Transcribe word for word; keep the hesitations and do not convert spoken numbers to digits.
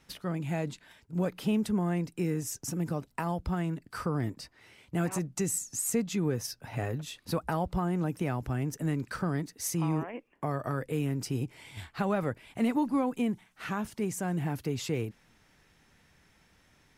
growing hedge. What came to mind is something called alpine currant. Now, it's a deciduous hedge, so alpine like the alpines, and then currant, C U R R A N T. However, and it will grow in half-day sun, half-day shade.